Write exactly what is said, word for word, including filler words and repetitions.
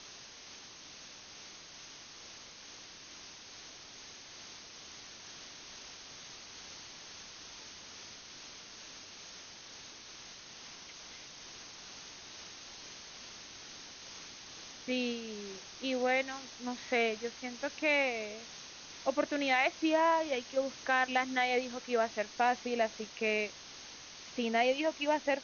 Sí, y bueno, no sé, yo siento que oportunidades sí hay, hay que buscarlas. Nadie dijo que iba a ser fácil, así que si nadie dijo que iba a ser